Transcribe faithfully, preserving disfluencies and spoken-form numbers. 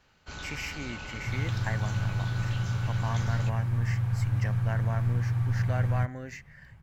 Çeşit çeşit hayvanlar varmış. Papağanlar varmış, sincaplar varmış, kuşlar varmış.